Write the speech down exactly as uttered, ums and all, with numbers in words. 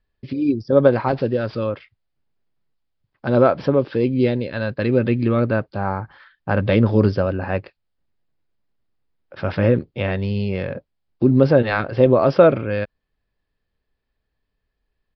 في بسبب الحادثة دي آثار. أنا بقى بسبب في رجلي، يعني أنا تقريبا رجلي واخدة بتاع أربعين غرزة ولا حاجة. ففاهم يعني. قول مثلا يعني سايبة أثر.